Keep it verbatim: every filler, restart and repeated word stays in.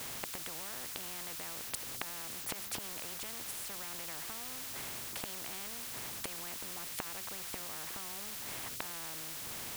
at the door, and about um, fifteen agents surrounded our home, came in. They went methodically through our home, um,